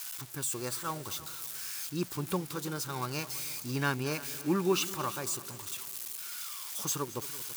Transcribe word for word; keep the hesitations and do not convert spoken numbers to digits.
부패 속에 살아온 것인가. 이 분통 터지는 상황에 이남이의 울고 싶어라가 있었던 거죠. 호소록